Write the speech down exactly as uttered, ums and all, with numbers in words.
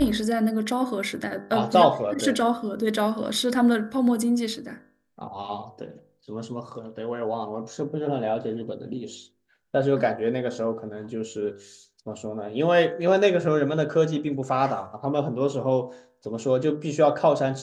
影是在那个昭和时代，呃，啊，不是，是昭和对。昭和，对，昭和是他们的泡沫经济时代。啊，对，什么什么和，对，我也忘了，我不是不是很了解日本的历史，但是我感觉那个时候可能就是怎么说呢？因为因为那个时候人们的科技并不发达，他们很多时候怎么说就必须要靠山